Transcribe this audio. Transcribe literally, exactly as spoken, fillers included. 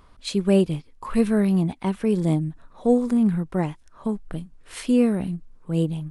She waited, quivering in every limb, holding her breath, hoping, fearing, waiting.